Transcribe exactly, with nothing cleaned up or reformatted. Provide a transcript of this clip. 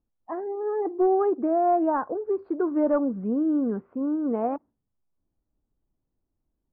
Ah, boa ideia! Um vestido verãozinho, assim, né?